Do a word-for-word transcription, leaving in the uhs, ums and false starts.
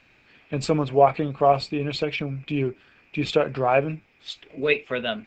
and someone's walking across the intersection, do you do you start driving? Wait for them.